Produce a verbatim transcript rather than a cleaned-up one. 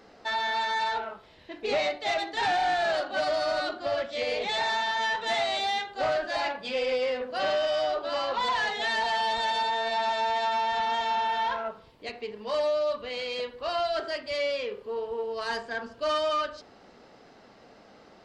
Петем дубом кучерявым, козак дівку поваляв. Як підмовив козак дівку, а сам скоч